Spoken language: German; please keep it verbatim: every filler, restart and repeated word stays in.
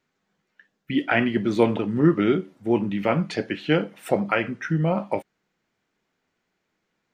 Wie einige besondere Möbel wurden die Wandteppiche vom Eigentümer auf